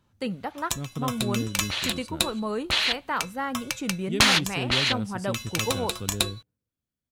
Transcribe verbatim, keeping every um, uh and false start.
Tỉnh Đắk Lắk mong muốn Chủ tịch Quốc hội mới sẽ tạo ra những chuyển biến mạnh mẽ trong hoạt động của Quốc hội.